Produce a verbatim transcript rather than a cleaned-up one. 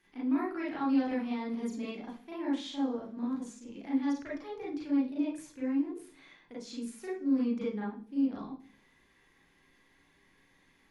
And Margaret, on the other hand, has made a fair show of modesty and has pretended to an inexperience that she certainly did not feel.